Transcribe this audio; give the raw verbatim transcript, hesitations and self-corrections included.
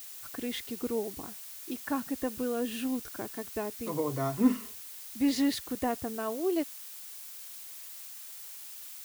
к крышке гроба. И как это было жутко, когда ты О, да. бежишь куда-то на улицу,